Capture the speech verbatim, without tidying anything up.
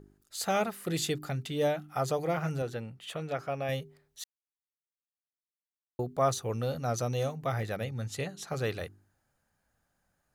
Serve-receive खान्थिया आजावग्रा हान्जाजों थिसनजाखानाय सिग्नेसारखौ पास हरनो नाजानायाव बाहायजानाय मोनसे साजायलाय।